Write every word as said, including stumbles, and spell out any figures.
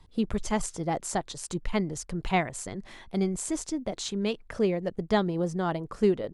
He protested at such a stupendous comparison, and insisted that she make clear that the dummy was not included.